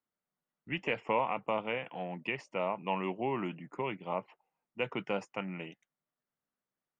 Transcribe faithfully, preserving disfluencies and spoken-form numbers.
Whiteford apparaît en guest star dans le rôle du chorégraphe Dakota Stanley.